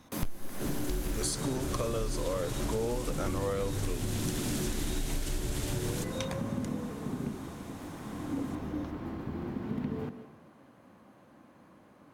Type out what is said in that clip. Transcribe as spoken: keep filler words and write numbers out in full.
The school colors are gold and royal blue.